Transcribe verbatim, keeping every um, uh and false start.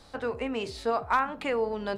È stato emesso anche un